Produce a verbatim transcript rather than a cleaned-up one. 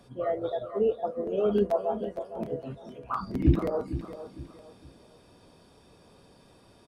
bateranira kuri Abuneri bamuha inkoni